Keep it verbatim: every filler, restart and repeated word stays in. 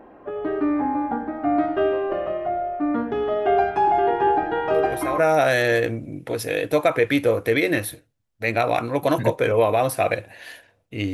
Pues ahora, eh, pues eh, toca Pepito, ¿te vienes? Venga, va, no lo conozco, pero va, vamos a ver. Y